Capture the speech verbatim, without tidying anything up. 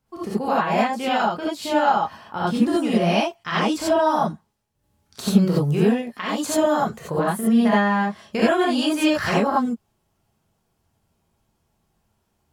듣고 와야죠. 그쵸? 어, 김동률의 아이처럼. 김동률 아이처럼 듣고 왔습니다. 여러분 이은지의 가요광